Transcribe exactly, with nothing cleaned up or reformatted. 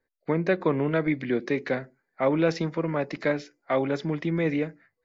Cuenta con una biblioteca, aulas informáticas, aulas multimedia.